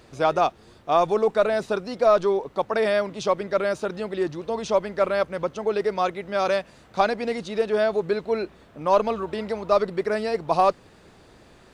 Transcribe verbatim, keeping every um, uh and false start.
ज़्यादा वो लोग कर रहे हैं। सर्दी का जो कपड़े हैं उनकी शॉपिंग कर रहे हैं, सर्दियों के लिए जूतों की शॉपिंग कर रहे हैं, अपने बच्चों को लेके मार्केट में आ रहे हैं। खाने पीने की चीज़ें जो हैं वो बिल्कुल नॉर्मल रूटीन के मुताबिक बिक रही हैं। एक बहुत